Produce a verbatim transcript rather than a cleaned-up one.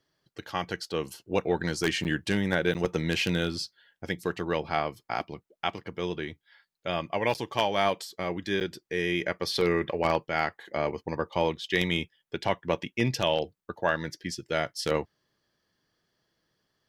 the context of what organization you're doing that in, what the mission is, I think for it to really have applic- applicability. Um, I would also call out, uh, we did a episode a while back uh, with one of our colleagues, Jamie, that talked about the Intel requirements piece of that. So